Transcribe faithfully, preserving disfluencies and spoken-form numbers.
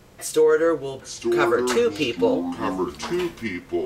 Next order will cover two people. Cover two people.